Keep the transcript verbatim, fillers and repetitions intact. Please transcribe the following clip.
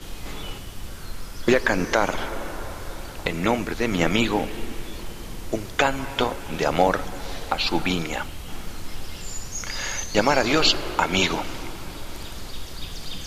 Voy a cantar en nombre de mi amigo un canto de amor a su viña. Llamar a Dios amigo.